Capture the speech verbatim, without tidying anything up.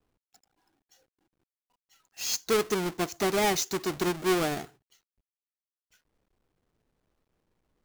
Что ты не повторяешь что-то другое?